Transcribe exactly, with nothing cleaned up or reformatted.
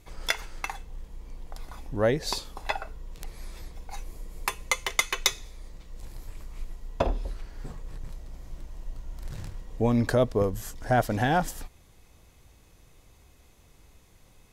rice, one cup of half and half,